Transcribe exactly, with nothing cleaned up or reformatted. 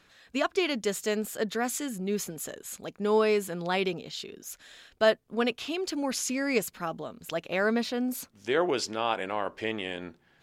The updated distance addresses nuisances like noise and lighting issues. But when it came to more serious problems like air emissions, there was not, in our opinion,